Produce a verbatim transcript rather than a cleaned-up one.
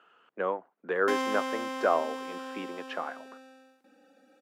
No, there is nothing dull in feeding a child.